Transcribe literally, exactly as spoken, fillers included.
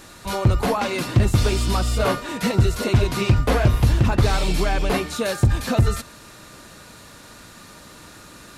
I'm on the quiet and space myself and just take a deep breath. I got them grabbing their chest, cause it's